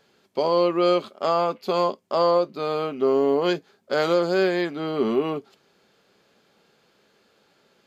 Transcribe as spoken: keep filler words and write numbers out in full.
Baruch Atah Adonai Eloheinu